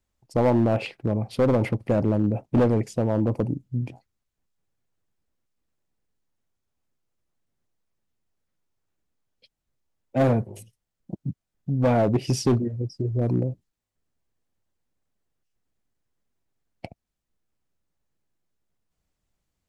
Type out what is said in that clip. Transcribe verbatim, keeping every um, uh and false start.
Zamanla aşıktı bana. Sonradan çok değerlendi. Bilemedik zamanda tabii. Evet. Bayağı bir hissediyorum sizlerle.